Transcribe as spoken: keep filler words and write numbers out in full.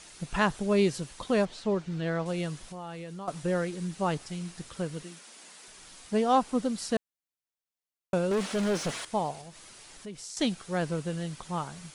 The pathways of cliffs ordinarily imply a not very inviting declivity. They offer themselves and as a fall, they sink rather than incline.